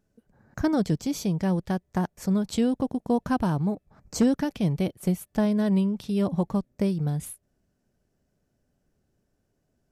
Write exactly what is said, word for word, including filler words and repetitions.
彼女自身が歌ったその中国語カバーも中華圏で絶大な人気を誇っています。